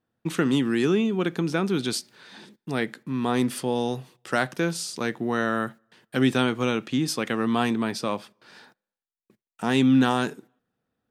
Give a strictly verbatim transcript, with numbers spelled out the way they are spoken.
For me, really, what it comes down to is just like mindful practice, like where every time I put out a piece, like I remind myself, I'm not